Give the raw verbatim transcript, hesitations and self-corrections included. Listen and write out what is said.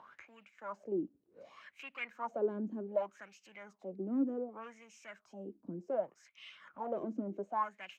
heed falsely. Frequent false alarms have led some students to ignore them, raising safety concerns. I want to also emphasize that